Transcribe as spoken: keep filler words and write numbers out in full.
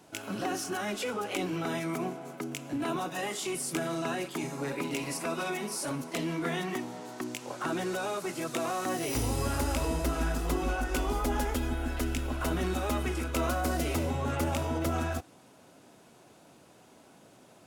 Last night you were in my room, and now my bedsheets smell like you. Every day discovering something brand new. Well, I'm in love with your body. Ooh, ah, ooh, ah, ooh, ah, ooh, ah. Well, I'm in love with your body. Ooh, ah, ooh, ah.